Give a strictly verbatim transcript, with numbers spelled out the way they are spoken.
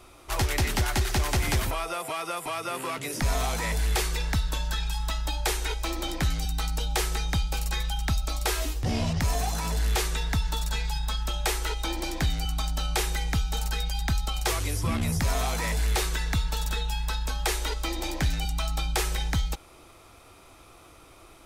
When it drops, it's gonna be a mother, mother, motherfucking started. Fucking started.